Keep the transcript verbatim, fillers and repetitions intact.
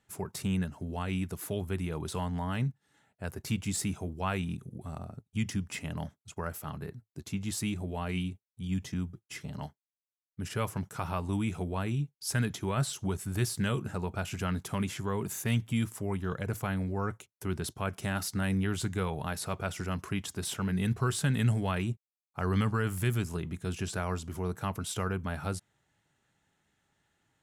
fourteen in Hawaii. The full video is online at the T G C Hawaii uh, YouTube channel is where I found it. The T G C Hawaii YouTube channel. Michelle from Kahului, Hawaii, sent it to us with this note. Hello, Pastor John and Tony, she wrote. Thank you for your edifying work through this podcast. Nine years ago, I saw Pastor John preach this sermon in person in Hawaii. I remember it vividly because just hours before the conference started, my husband